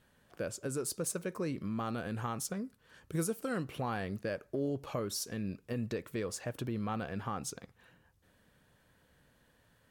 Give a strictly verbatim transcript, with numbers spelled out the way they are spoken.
this? Is it specifically mana enhancing? Because if they're implying that all posts in, in Dick Veils have to be mana enhancing,